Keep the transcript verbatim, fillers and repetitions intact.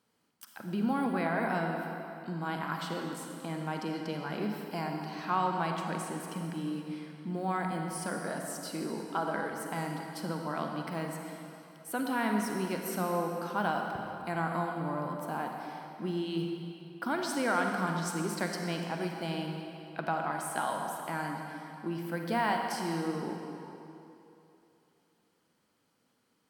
be more aware of my actions and my day-to-day life and how my choices can be more in service to others and to the world, because sometimes we get so caught up in our own worlds that we consciously or unconsciously start to make everything about ourselves, and we forget to